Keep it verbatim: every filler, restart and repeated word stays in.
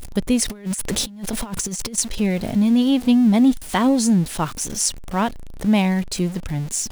With these words, the king of the foxes disappeared, and in the evening many thousand foxes brought the mare to the prince.